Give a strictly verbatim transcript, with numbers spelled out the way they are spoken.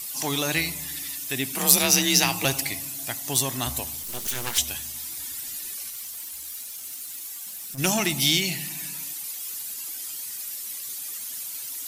spoilery, tedy prozrazení zápletky. Tak pozor na to, dobře važte. Mnoho lidí